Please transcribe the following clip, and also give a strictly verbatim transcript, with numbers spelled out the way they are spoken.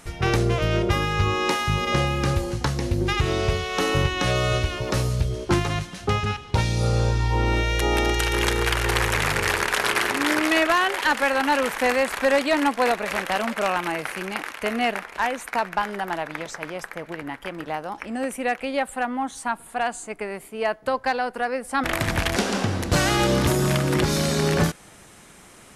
A perdonar ustedes, pero yo no puedo presentar un programa de cine, tener a esta banda maravillosa y a este Willing aquí a mi lado y no decir aquella famosa frase que decía, tócala otra vez, Sam.